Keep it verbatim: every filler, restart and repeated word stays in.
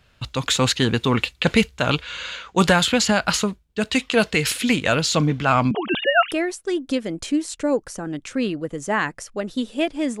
också och skrivit olika kapitel. Och där skulle jag säga, alltså, jag tycker att det är fler som ibland... Scarcely given two strokes on a tree with his axe when he hit his